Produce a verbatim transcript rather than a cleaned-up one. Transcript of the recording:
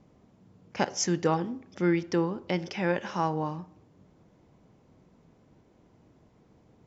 Katsudon Burrito and Carrot Halwa